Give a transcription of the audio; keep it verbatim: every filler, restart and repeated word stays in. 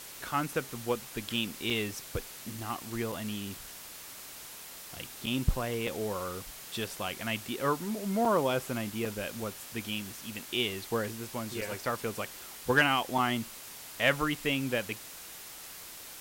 concept of what the game is, but not real any like gameplay or just like an idea, or more or less an idea that what the game even is. Whereas this one's just yeah. like Starfield's like, we're gonna outline everything that the